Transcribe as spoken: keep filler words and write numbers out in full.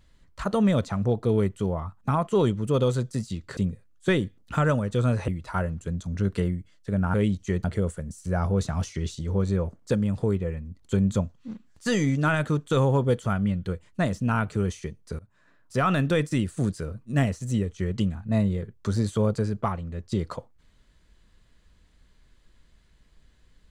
他都没有强迫各位做啊，然后做与不做都是自己决定的，所以他认为就算是给予他人尊重，就是给予这个拿可以觉得 Q 的粉丝啊，或想要学习或是有正面获益的人尊重。嗯，至于 Nana Q 最后会不会出来面对，那也是 Nana Q 的选择，只要能对自己负责，那也是自己的决定啊，那也不是说这是霸凌的借口。